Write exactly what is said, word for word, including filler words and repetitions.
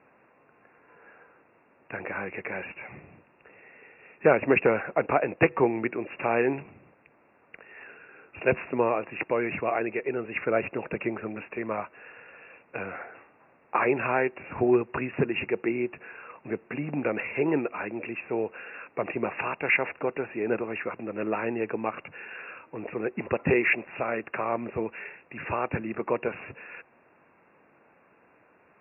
Danke, Heiliger Geist. Ja, ich möchte ein paar Entdeckungen mit uns teilen. Das letzte Mal, als ich bei euch war, einige erinnern sich vielleicht noch, da ging es um das Thema äh, Einheit, hohe priesterliche Gebet. Und wir blieben dann hängen eigentlich so beim Thema Vaterschaft Gottes. Ihr erinnert euch, wir hatten dann eine Line hier gemacht und so eine Impartation-Zeit kam, so die Vaterliebe Gottes